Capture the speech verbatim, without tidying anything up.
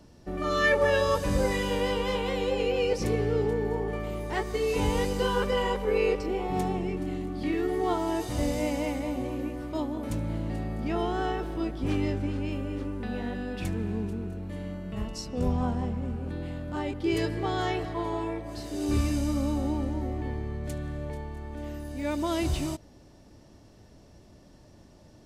I will praise you at the end of every day. You are faithful, you're forgiving and true. That's why I give my heart to you. You're my joy.